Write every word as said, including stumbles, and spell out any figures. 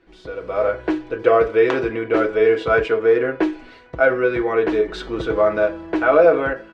said about it. The Darth Vader, the new Darth Vader, Sideshow Vader. I really wanted to exclusive on that. However,